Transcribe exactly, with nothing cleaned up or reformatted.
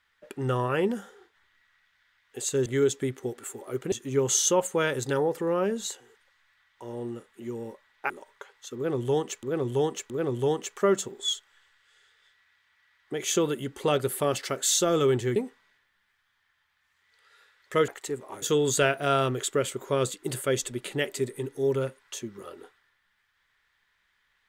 nine. It says U S B port before opening. Your software is now authorized on your app lock. So we're going to launch. We're going to launch. We're going to launch Pro Tools. Make sure that you plug the Fast Track Solo into your Pro Tools that um, Express requires the interface to be connected in order to run.